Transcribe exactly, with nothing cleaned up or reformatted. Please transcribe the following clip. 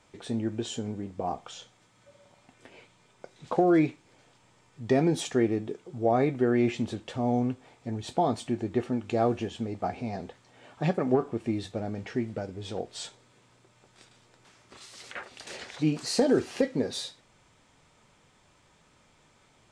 in your bassoon reed box. Corey demonstrated wide variations of tone and response due to the different gouges made by hand. I haven't worked with these, but I'm intrigued by the results. The center thickness